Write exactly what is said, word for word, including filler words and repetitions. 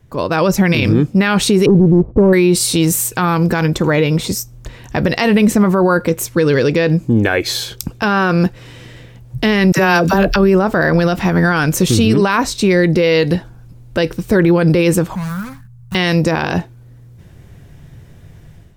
Cool. That was her name. Mm-hmm. Now she's A B B Stories. She's um, got into writing. She's I've been editing some of her work. It's really, really good. Nice. Um, and uh, but oh, we love her and we love having her on. So she mm-hmm. last year did like the thirty-one days of horror, and uh,